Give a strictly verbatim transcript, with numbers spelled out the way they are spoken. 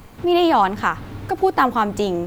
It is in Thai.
ไม่ได้ย้อนค่ะก็พูดตามความจริง